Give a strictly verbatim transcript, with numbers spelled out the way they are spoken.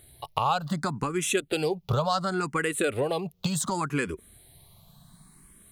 ఆర్థిక భవిష్యత్తును ప్రమాదంలో పడేసే రుణం తీసుకోవట్లేదు.